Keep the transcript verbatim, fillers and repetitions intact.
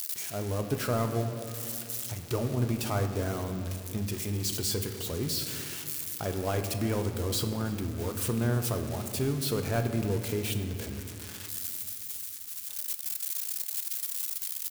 I love to travel. I don't want to be tied down into any specific place. I'd like to be able to go somewhere and do work from there if I want to, so it had to be location independent.